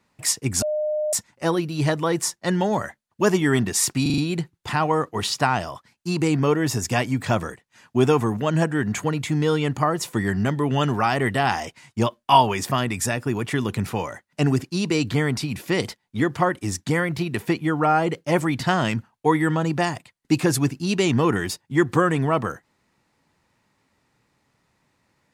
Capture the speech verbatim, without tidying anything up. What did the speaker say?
exhausts, L E D headlights, and more. Whether you're into speed, power, or style, eBay Motors has got you covered. With over one hundred twenty-two million parts for your number one ride or die, you'll always find exactly what you're looking for. And with eBay Guaranteed Fit, your part is guaranteed to fit your ride every time or your money back. Because with eBay Motors, you're burning rubber,